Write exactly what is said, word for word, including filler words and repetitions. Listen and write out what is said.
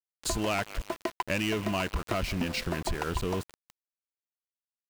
select any of my percussion instruments here. So